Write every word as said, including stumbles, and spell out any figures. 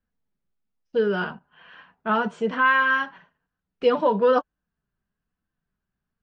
是的，然后其他点火锅的